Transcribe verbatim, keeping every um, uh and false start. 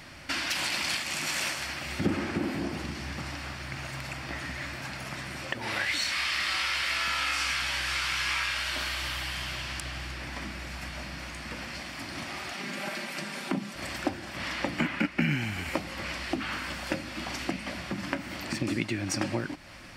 Seem to be doing some work.